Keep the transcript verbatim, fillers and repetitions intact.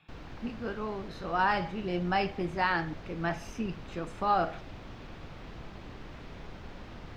Vigoroso, agile, mai pesante, massiccio, forte.